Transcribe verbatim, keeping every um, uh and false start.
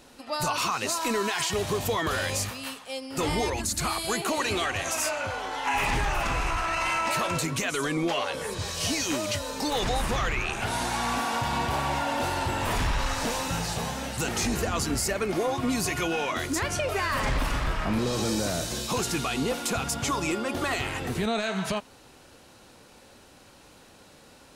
The hottest international performers, the world's top recording artists, come together in one huge global party. The two thousand seven World Music Awards. Not too bad. I'm loving that. Hosted by Nip Tuck's Julian McMahon. If you're not having fun.